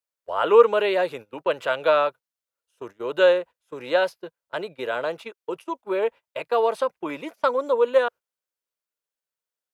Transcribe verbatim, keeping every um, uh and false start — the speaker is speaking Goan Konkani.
वालोर मरे ह्या हिंदू पंचांगाक! सुर्योदय, सुर्यास्त आनी गिराणांची अचूक वेळ एका वर्सा पयलींच सांगून दवरल्या!